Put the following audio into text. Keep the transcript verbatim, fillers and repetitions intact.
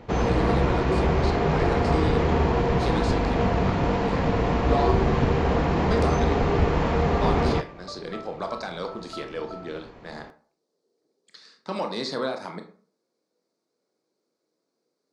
ไม่ต่างกันตอนเขียนหนังสืออันนี้ผมรับประกันเลยว่าคุณจะเขียนเร็วขึ้นเยอะเลยนะฮะทั้งหมดนี้ใช้เวลาทำ